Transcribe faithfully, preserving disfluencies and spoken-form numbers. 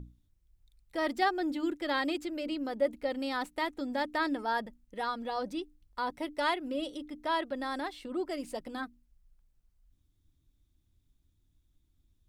कर्जा मंजूर कराने च मेरी मदद करने आस्तै तुं'दा धन्नवाद, रामाराओ जी। आखरकार में इक घर बनाना शुरू करी सकनां।